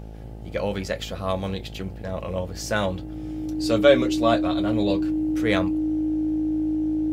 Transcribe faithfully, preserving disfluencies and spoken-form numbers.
you get all these extra harmonics jumping out and all this sound. So very much like that, an analog preamp.